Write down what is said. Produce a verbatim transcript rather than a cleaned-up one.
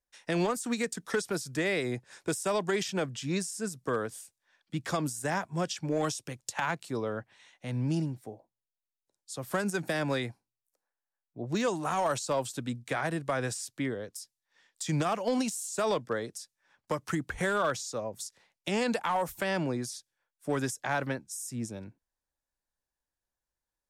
And once we get to Christmas Day, the celebration of Jesus' birth becomes that much more spectacular and meaningful. So friends and family, will we allow ourselves to be guided by the Spirit to not only celebrate, but prepare ourselves and our families for this Advent season?